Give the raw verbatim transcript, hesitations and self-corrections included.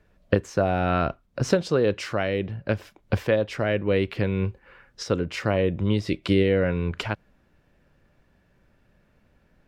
It's uh, essentially a trade, a, a fair trade where you can sort of trade music gear and cat